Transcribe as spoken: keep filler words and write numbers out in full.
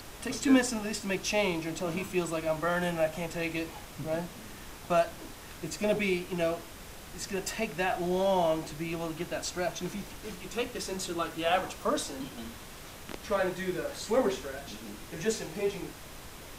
It takes two minutes at least to make change until he feels like I'm burning and I can't take it, right? But it's going to be, you know, it's going to take that long to be able to get that stretch. And if you, if you take this into like the average person trying to do the swimmer stretch, they're just impinging